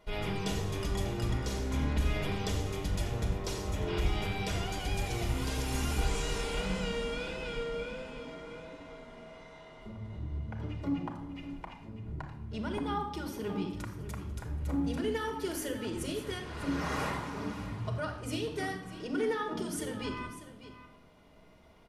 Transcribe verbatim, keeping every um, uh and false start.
Ima li nauke u Srbiji? Ima li nauke u Srbiji? Izvinite? Opro, izvinite, ima li nauke u Srbiji?